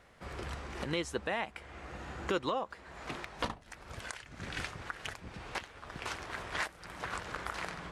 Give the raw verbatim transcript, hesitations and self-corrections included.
And there's the back. Good look.